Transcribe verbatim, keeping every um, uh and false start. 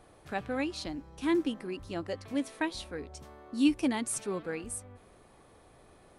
Preparation can be Greek yogurt with fresh fruit. You can add strawberries,